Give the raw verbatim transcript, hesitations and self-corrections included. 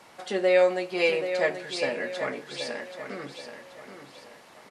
After they only gave ten percent or twenty percent.